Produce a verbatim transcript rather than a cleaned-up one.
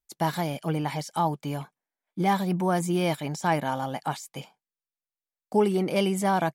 Sparé oli lähes autio, Lariboisierin sairaalalle asti. Kuljin Elisara